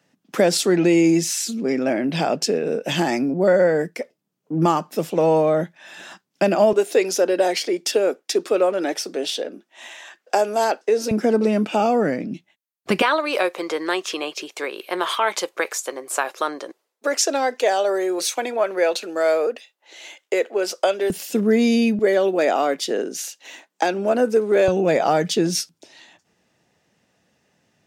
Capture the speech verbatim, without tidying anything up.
press release. We learned how to hang work, mop the floor, and all the things that it actually took to put on an exhibition. And that is incredibly empowering. The gallery opened in nineteen eighty-three in the heart of Brixton in South London. Brixton Art Gallery was twenty-one Railton Road. It was under three railway arches. And one of the railway arches